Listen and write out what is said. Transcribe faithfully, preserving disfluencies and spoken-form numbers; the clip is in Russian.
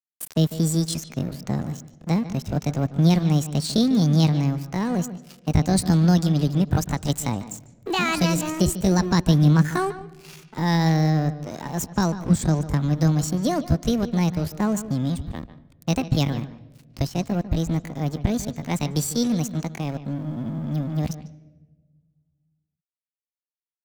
своей физической усталости, да, то есть вот это вот нервное истощение, нервная усталость, это то, что многими людьми просто отрицается. Да, что, да, да. Если ты лопатой не махал, э, спал, кушал там и дома сидел, то ты вот на эту усталость не имеешь права. Это первое. То есть это вот признак э, депрессии, как раз обессиленность, ну такая вот неврастенность.